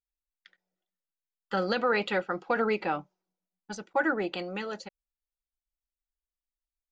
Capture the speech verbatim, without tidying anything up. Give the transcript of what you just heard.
The Liberator from Puerto Rico was a Puerto Rican military